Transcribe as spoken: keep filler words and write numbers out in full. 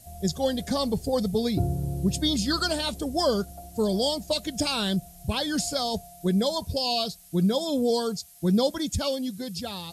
is going to come before the belief, which means you're going to have to work for a long fucking time by yourself with no applause, with no awards, with nobody telling you good job.